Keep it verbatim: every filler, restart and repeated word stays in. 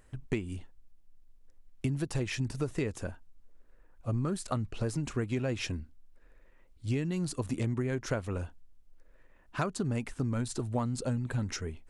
B. Invitation to the theatre. A most unpleasant regulation. Yearnings of the embryo traveller. How to make the most of one's own country.